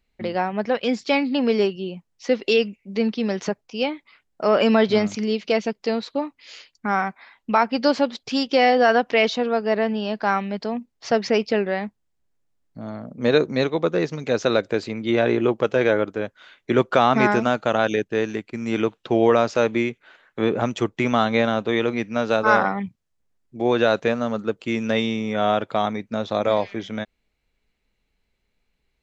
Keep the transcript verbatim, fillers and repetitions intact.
हम्म। पड़ेगा, मतलब इंस्टेंट नहीं मिलेगी, सिर्फ एक दिन की मिल सकती है। हाँ। इमरजेंसी लीव कह सकते हैं उसको। हाँ। बाकी तो सब ठीक है, ज्यादा प्रेशर वगैरह नहीं है काम में, तो सब सही चल रहा है। हाँ, मेरे मेरे को पता है इसमें कैसा लगता है सीन की, यार ये लोग पता है क्या करते हैं। ये लोग काम हाँ। इतना करा लेते हैं, लेकिन ये लोग थोड़ा सा भी हम छुट्टी मांगे ना तो ये लोग इतना ज्यादा हाँ। वो हो जाते हैं ना, मतलब कि नहीं यार काम इतना सारा ऑफिस हम्म। में।